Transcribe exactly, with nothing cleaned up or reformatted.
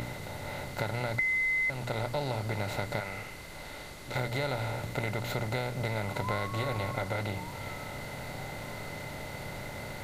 karena yang telah Allah binasakan. Bahagialah penduduk surga dengan kebahagiaan yang abadi.